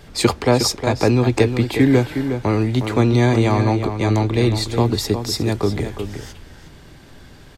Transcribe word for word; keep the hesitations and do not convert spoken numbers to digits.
Sur place, un panneau récapitule en lituanien et en anglais l'histoire de cette synagogue.